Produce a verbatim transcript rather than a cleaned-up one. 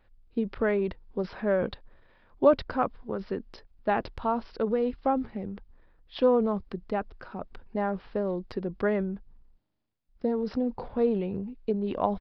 he prayed was heard. What cup was it that passed away from him? Sure not the death cup now filled to the brim. There was no quailing in the awful